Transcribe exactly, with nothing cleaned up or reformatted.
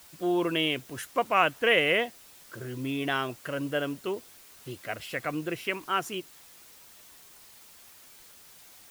पूर्णे पुष्पपात्रे कृमीणां क्रन्दनं तु विकर्षकं दृश्यम् आसीत्।